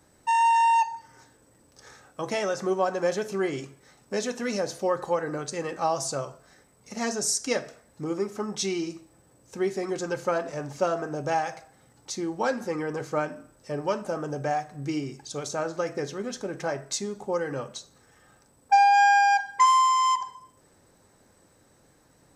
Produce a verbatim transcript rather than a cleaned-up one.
Okay, let's move on to measure three. Measure three has four quarter notes in it also. It has a skip moving from G, three fingers in the front and thumb in the back, to one finger in the front and one thumb in the back, B. So it sounds like this. We're just going to try two quarter notes.